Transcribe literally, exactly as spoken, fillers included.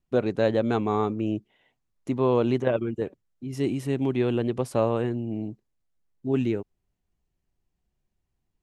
perrita, ella me amaba a mí, tipo, literalmente. Y se, y se murió el año pasado en julio.